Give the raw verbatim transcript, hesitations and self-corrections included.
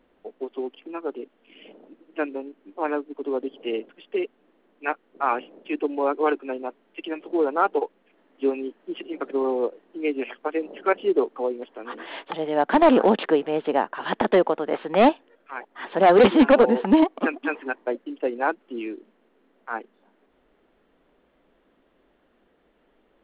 放送を聞く中で、だんだん学ぶことができて、そしてなあ中東も悪くないな、素敵なところだなと、非常にインパクト、イメージが ひゃくパーセント、ひゃくはちじゅうど変わりましたね。それではかなり大きくイメージが変わったということですね。はい、それは嬉しいことですね。チャンスになったら行ってみたいなっていう。はい